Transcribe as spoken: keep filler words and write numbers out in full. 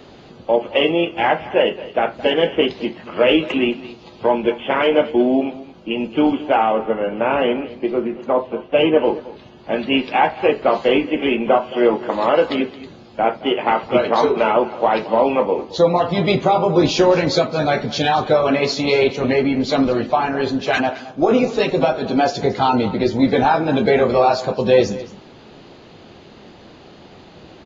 of any asset that benefited greatly from the China boom in two thousand nine, because it's not sustainable. And these assets are basically industrial commodities that have become right, so, now quite vulnerable. So, Mark, you'd be probably shorting something like the Chinalco and A C H, or maybe even some of the refineries in China. What do you think about the domestic economy? Because we've been having a debate over the last couple of days.